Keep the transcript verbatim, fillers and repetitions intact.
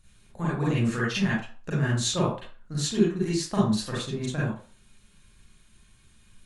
Quite willing for a chat, the man stopped and stood with his thumbs thrust in his belt.